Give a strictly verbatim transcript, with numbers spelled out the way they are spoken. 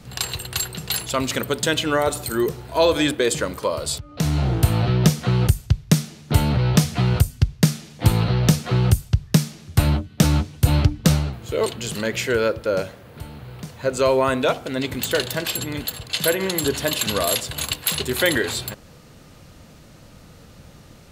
So I'm just gonna put tension rods through all of these bass drum claws. So just make sure that the head's all lined up, and then you can start tensioning, tightening the tension rods with your fingers.